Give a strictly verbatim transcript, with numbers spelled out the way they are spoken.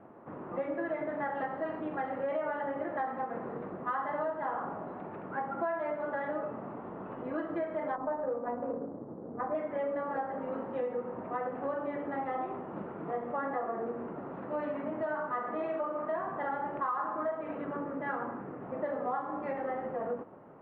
రెండు రెండున్నర లక్షలకి మళ్ళీ వేరే వాళ్ళ దగ్గర తనఖా పెట్టారు. ఆ తర్వాత అడ్వాంట్ అయిపోతాడు. యూజ్ చేసే నంబర్లు మళ్ళీ అదే సేమ్ నెంబర్ అతను యూజ్ చేయడు. వాళ్ళు ఫోన్ చేసినా కానీ రెస్పాండ్ అవ్వడు. సో ఈ విధంగా అదే ఇవ్వకుండా తర్వాత కాల్ కూడా తిరిగి ఇవ్వకుండా ఇతను మోసం చేయడం అనేది జరుగుతుంది.